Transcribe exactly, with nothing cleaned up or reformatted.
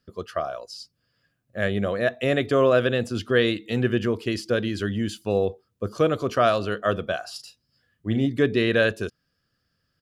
clinical trials. Uh, you know, a- anecdotal evidence is great. Individual case studies are useful, but clinical trials are, are the best. We need good data to